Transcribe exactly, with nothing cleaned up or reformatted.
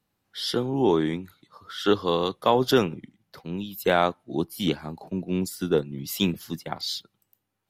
申若云是和高振宇同一家国际航空公司的女性副驾驶。